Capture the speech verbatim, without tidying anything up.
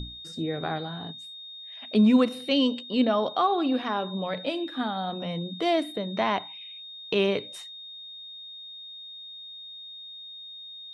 year of our lives. And you would think, you know, oh, you have more income and this and that. It